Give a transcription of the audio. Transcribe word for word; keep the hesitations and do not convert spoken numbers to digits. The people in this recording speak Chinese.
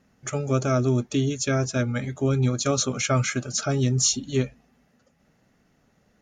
中国大陆第一家在美国纽交所上市的餐饮企业。